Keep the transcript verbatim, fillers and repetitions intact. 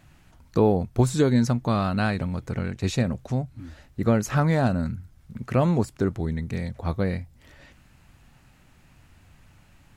또 보수적인 성과나 이런 것들을 제시해놓고 음. 이걸 상회하는 그런 모습들을 보이는 게 과거에